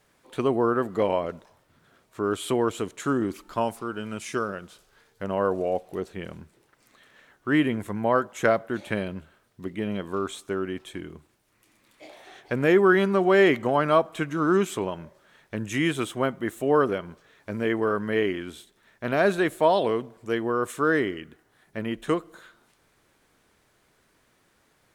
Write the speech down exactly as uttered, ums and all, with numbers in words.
to the Word of God for a source of truth, comfort, and assurance in our walk with Him. Reading from Mark chapter ten, beginning at verse thirty-two. And they were in the way going up to Jerusalem, and Jesus went before them, and they were amazed. And as they followed, they were afraid. And he took